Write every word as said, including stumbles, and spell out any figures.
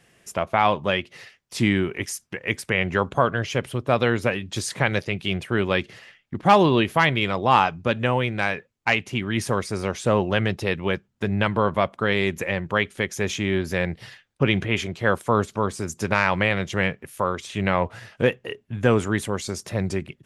stuff out, like to ex- expand your partnerships with others? I just kind of thinking through, like, you're probably finding a lot, but knowing that I T resources are so limited with the number of upgrades and break fix issues and putting patient care first versus denial management first, you know, those resources tend to